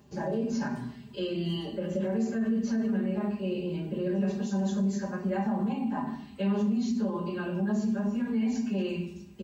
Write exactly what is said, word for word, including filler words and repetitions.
esta brecha, el, de cerrar esta brecha de manera que el empleo de las personas con discapacidad aumenta. Hemos visto en algunas situaciones que